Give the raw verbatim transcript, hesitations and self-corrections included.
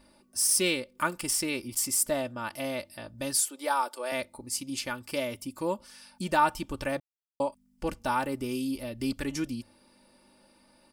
se anche se il sistema è eh, ben studiato, è come si dice anche etico, i dati potrebbero portare dei, eh, dei pregiudizi